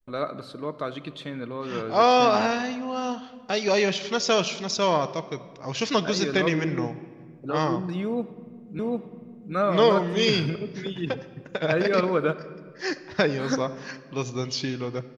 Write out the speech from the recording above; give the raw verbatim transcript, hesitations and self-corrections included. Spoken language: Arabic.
لا لا، بس اللي هو بتاع جيكي تشين، اللي هو جاك اه شان. ايوه ايوه ايوه، شفنا سوا شفنا سوا اعتقد، او شفنا الجزء ايوه اللي هو التاني بيقول له، منه. اللي هو اه. بيقول يو نو نو نو نوت مي. يو نوت مي. ايوه هو ده. ايوه صح. خلاص ده نشيله ده.